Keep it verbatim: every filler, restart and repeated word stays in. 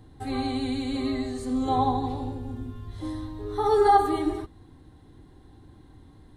Is long. I love him.